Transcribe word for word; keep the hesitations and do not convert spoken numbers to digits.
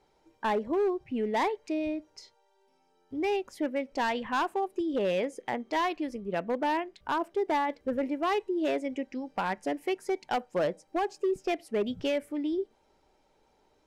I hope you liked it. Next, we will tie half of the hairs and tie it using the rubber band. After that, we will divide the hairs into two parts and fix it upwards. Watch these steps very carefully.